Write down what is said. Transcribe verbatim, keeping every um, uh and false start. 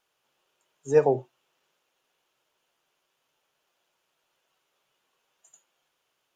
zéro